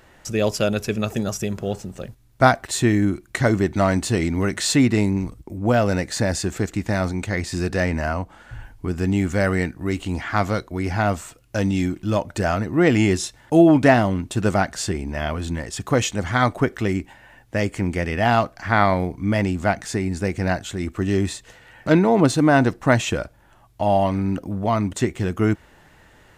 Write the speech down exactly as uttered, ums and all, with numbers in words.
to the alternative, and I think that's the important thing. Back to COVID nineteen, we're exceeding well in excess of fifty thousand cases a day now, with the new variant wreaking havoc. We have a new lockdown. It really is all down to the vaccine now, isn't it? It's a question of how quickly they can get it out, how many vaccines they can actually produce. Enormous amount of pressure on one particular group.